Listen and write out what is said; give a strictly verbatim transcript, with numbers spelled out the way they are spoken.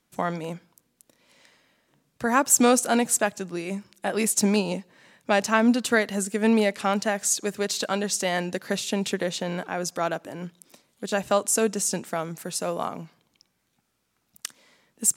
form me. Perhaps most unexpectedly, at least to me, my time in Detroit has given me a context with which to understand the Christian tradition I was brought up in, which I felt so distant from for so long. This